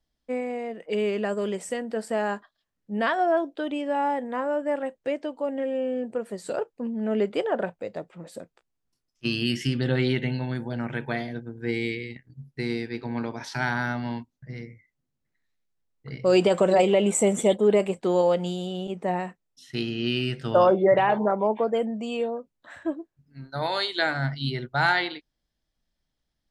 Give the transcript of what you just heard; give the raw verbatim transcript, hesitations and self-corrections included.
eh, el adolescente, o sea, nada de autoridad, nada de respeto con el profesor, pues, no le tiene respeto al profesor. Sí, sí, pero ahí tengo muy buenos recuerdos de, de, de cómo lo pasamos. eh, eh, Hoy te acordáis la licenciatura que estuvo bonita, sí, todo. todos llorando a moco tendido. No, y, la, y el baile.